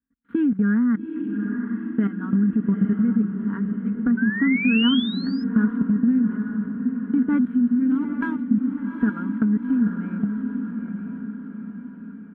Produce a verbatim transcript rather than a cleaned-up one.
Here's your aunt. They're not eligible to the admitting tax, expressing some curiosity as to how she had learned it. She said she'd heard all about Missus Costello from the chambermaid.